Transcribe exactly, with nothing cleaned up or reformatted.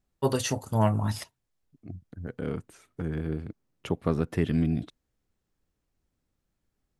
O da çok normal. Evet. Ee, çok fazla terimin